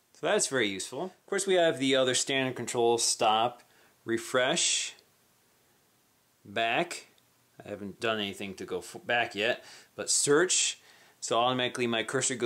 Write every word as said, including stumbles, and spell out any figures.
So that's very useful. Of course, we have the other standard controls: stop, refresh, back. I haven't done anything to go back yet, but search. So automatically my cursor goes